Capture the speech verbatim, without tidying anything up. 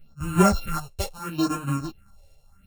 Dia tampak mengundurkan diri.